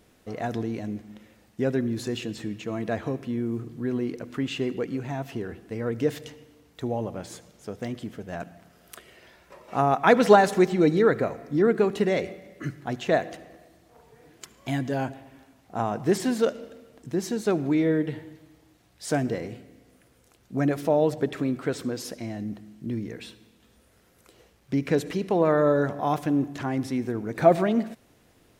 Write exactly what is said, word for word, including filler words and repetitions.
Adelie and the other musicians who joined. I hope you really appreciate what you have here. They are a gift to all of us, so thank you for that. Uh, I was last with you a year ago. A year ago today, I checked. And uh, uh, this is a, this is a weird Sunday when it falls between Christmas and New Year's, because people are oftentimes either recovering